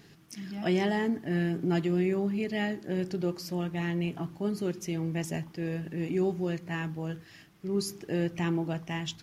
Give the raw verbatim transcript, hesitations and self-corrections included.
Igen. A jelen nagyon jó hírrel tudok szolgálni, a konzorcium vezető jóvoltából plusz támogatást